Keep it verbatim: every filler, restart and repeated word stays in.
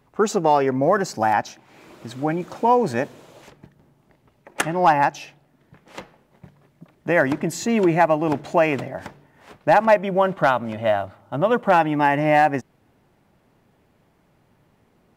First of all, your mortise latch is when you close it and latch, there, you can see we have a little play there. That might be one problem you have. Another problem you might have is